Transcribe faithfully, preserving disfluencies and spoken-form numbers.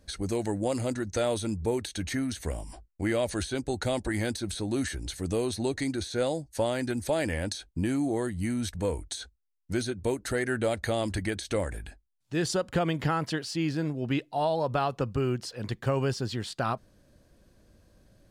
With over one hundred thousand boats to choose from, we offer simple, comprehensive solutions for those looking to sell, find, and finance new or used boats. Visit boat trader dot com to get started. This upcoming concert season will be all about the boots, and Tecovas is your stop.